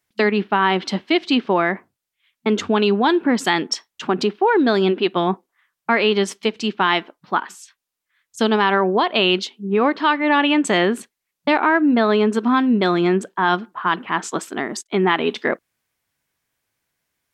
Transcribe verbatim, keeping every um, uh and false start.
thirty-five to fifty-four, and twenty-one percent, twenty-four million people, are ages fifty-five plus. So no matter what age your target audience is, there are millions upon millions of podcast listeners in that age group.